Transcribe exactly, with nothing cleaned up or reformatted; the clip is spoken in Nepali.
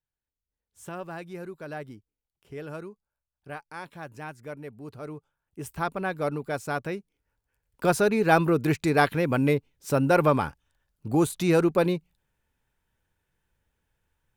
सहभागीहरूका लागि खेलहरू र आँखा जाँच गर्ने बुथहरू स्थापना गर्नुका साथै कसरी राम्रो दृष्टि राख्ने भन्ने सन्दर्भमा गोष्ठीहरू पनि